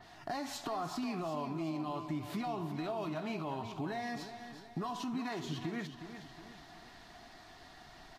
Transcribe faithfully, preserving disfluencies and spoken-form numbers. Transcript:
Esto ha sido mi notición de hoy, amigos culés. No os olvidéis suscribiros.